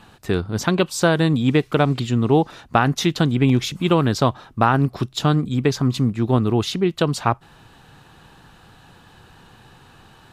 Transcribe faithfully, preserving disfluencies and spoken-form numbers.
삼겹살은 이백 그램 기준으로 만 칠천이백육십일 원에서 만 구천이백삼십육 원으로 십일 점 사 퍼센트